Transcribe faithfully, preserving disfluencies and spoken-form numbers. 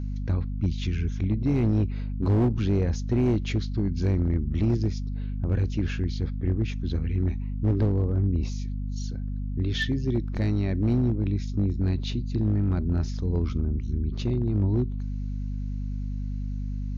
В толпе чужих людей они глубже и острее чувствуют взаимную близость, обратившуюся в привычку за время медового месяца. Лишь изредка они обменивались незначительным односложным замечанием, улыбкой